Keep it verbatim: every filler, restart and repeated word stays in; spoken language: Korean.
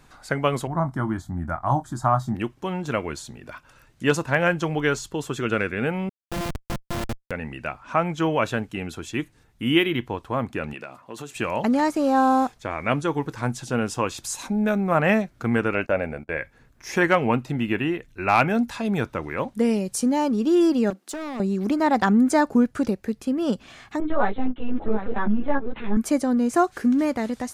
생방송으로 함께하고 계십니다. 아홉 시 사십육 분 지나고 있습니다. 이어서 다양한 종목의 스포츠 소식을 전해드리는 시간입니다. 항저우 아시안게임 소식 이혜리 리포터와 함께합니다. 어서 오십시오. 안녕하세요. 자, 남자 골프 단체전에서 십삼 년 만에 금메달을 따냈는데 최강 원팀 비결이 라면 타임이었다고요? 네, 지난 일 일이었죠. 이 우리나라 남자 골프 대표팀이 항저우 아시안게임 골프 남자부 단체전에서 금메달을 땄습니다.